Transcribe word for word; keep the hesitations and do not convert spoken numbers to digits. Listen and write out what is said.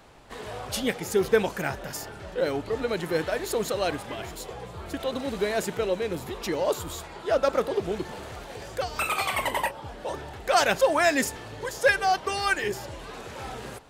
Tinha que ser os democratas. É, o problema de verdade são os salários baixos. Se todo mundo ganhasse pelo menos vinte ossos, ia dar pra todo mundo, Paulo. Ca... Oh, cara, são eles! Os senadores!